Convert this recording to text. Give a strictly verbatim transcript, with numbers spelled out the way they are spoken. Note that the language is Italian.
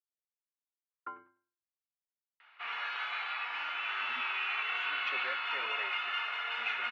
Succedette orrendo,